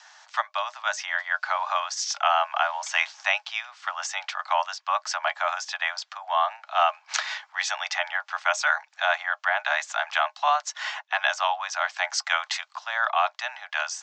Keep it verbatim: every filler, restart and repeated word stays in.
From both of us here, your co-hosts, um, I will say thank you for listening to Recall This Book. So my co-host today was Pu Wang, um, recently tenured professor uh, here at Brandeis. I'm John Plotz, and as always, our thanks go to Claire Ogden, who does